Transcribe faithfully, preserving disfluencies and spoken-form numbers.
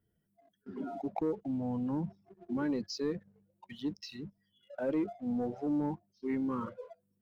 kuko umuntu umanitse ku giti ari umuvumo w'Imana